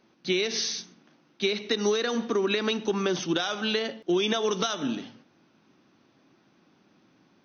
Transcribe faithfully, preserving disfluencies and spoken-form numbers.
que es que este no era un problema inconmensurable o inabordable.